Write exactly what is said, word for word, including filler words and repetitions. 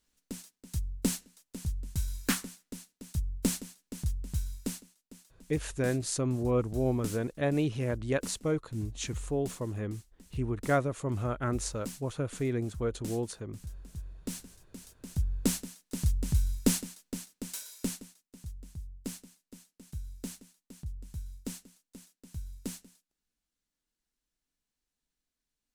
If then some word warmer than any he had yet spoken should fall from him, he would gather from her answer what her feelings were towards him.